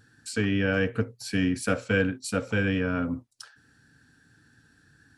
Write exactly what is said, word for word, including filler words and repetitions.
C'est, euh, écoute, c'est, ça fait, ça fait euh,